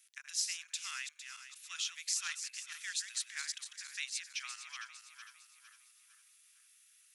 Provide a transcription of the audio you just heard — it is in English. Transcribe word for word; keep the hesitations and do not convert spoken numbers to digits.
At the same time, a flush of excitement and fierceness passed over the face of John Mark.